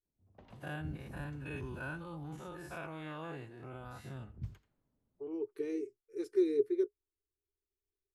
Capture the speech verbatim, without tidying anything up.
Están, están reanudando muchos desarrolladores de programación. Ok, es que fíjate.